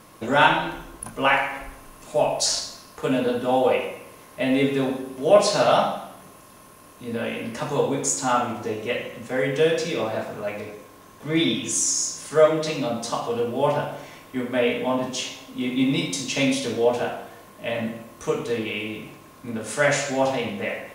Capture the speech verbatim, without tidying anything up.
Run black pots put in the doorway, and if the water, you know, in a couple of weeks' time, if they get very dirty or have like a grease floating on top of the water, you may want to you, you need to change the water and put the you know, fresh water in there.